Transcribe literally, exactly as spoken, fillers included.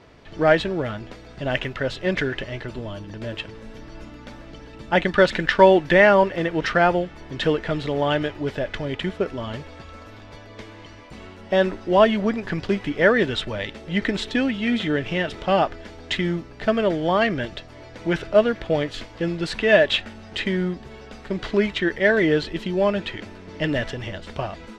rise and run, and I can press enter to anchor the line and dimension. I can press control down and it will travel until it comes in alignment with that twenty-two foot line. And while you wouldn't complete the area this way, you can still use your enhanced pop to come in alignment with other points in the sketch to complete your areas if you wanted to, and that's enhanced pop.